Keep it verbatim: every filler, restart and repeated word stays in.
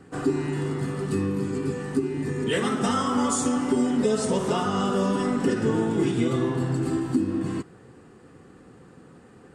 Levantamos un mundo esbozado entre tú y yo.